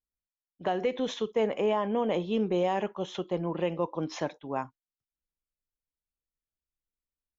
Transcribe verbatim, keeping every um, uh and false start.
Galdetu zuten ea non egin beharko zuten hurrengo kontzertua.